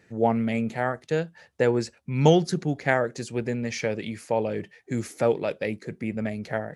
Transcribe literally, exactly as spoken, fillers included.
one main character. There was multiple characters within this show that you followed who felt like they could be the main character.